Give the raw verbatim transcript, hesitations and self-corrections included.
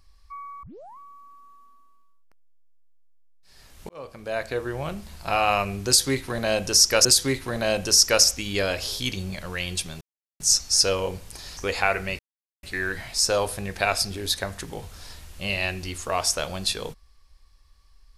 Welcome back, everyone. Um, this week we're going to discuss. This week we're going to discuss the uh, heating arrangements. So, basically, how to make yourself and your passengers comfortable and defrost that windshield.